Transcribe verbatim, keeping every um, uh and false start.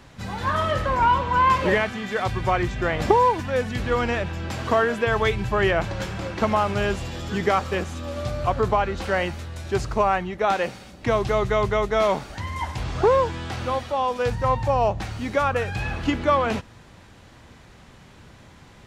Oh, it's the wrong way. You're gonna have to use your upper body strength. Woo, Liz, you're doing it. Carter's there waiting for you. Come on, Liz, you got this. Upper body strength, just climb, you got it. Go, go, go, go, go. Woo, don't fall, Liz, don't fall. You got it, keep going.